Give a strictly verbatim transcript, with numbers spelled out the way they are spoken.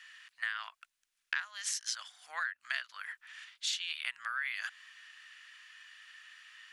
Now, Alice is a horrid meddler. She and Maria...